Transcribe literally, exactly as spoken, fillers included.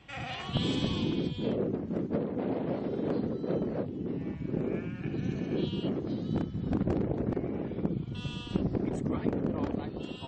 It's great.